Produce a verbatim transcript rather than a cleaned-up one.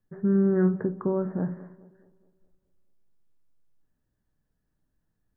Dios mío, qué cosas.